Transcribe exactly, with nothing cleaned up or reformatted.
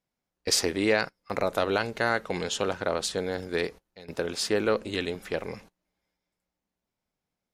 Ese día, Rata Blanca comenzó las grabaciones de Entre el cielo y el infierno.